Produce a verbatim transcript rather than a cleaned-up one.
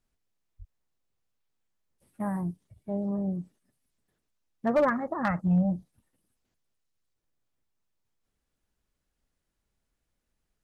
ใช่ใช่แล้วก็ล้างให้สะอาดไง